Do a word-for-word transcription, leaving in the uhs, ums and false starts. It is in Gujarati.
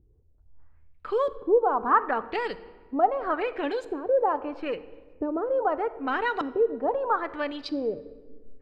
ખૂબ ખૂબ આભાર ડૉક્ટર. મને હવે ઘણું સારું લાગે છે. તમારી મદદ મારા માટે ઘણી મહત્વની છે.